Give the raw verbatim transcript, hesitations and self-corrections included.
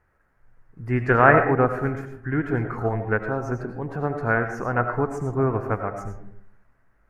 Die drei oder fünf Blütenkronblätter sind im unteren Teil zu einer kurzen Röhre verwachsen.